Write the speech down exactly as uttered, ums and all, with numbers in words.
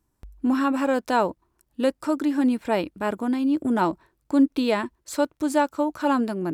महाभारतआव, लक्षगृहनिफ्राय बारग'नायनि उनाव कुन्तीया छठ पुजाखौ खालामदोंमोन।